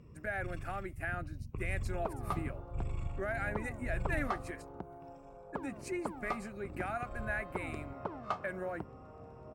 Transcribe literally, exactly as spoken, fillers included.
It's bad when Tommy Townsend's dancing off the field, right? I mean, yeah, they were just, the Chiefs basically got up in that game and were like,